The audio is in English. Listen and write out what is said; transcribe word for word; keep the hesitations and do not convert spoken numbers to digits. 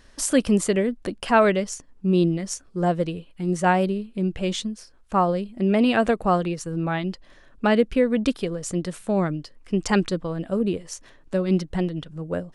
Lastly, consider that cowardice, meanness, levity, anxiety, impatience, folly, and many other qualities of the mind might appear ridiculous and deformed, contemptible and odious, though independent of the will.